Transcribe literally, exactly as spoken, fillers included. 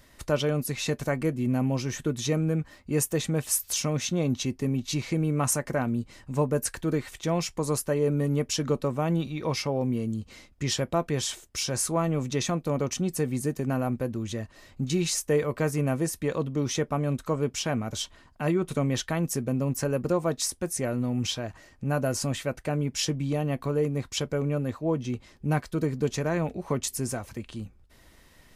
powtarzających się tragedii na Morzu Śródziemnym jesteśmy wstrząśnięci tymi cichymi masakrami, wobec których wciąż pozostajemy nieprzygotowani i oszołomieni, pisze papież w przesłaniu w dziesiątą rocznicę wizyty na Lampedusie. Dziś z tej okazji na wyspie odbył się pamiątkowy przemarsz, a jutro mieszkańcy będą celebrować specjalną mszę. Nadal są świadkami przybijania kolejnych przepełnionych łodzi, na których docierają uchodźcy z Afryki.